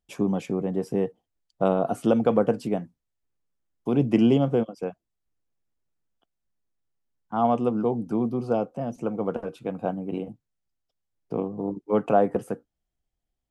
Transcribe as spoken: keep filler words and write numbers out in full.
मशहूर मशहूर हैं, जैसे अ, असलम का बटर चिकन पूरी दिल्ली में फेमस है। हाँ मतलब लोग दूर दूर से आते हैं असलम का बटर चिकन खाने के लिए। तो वो ट्राई कर सकते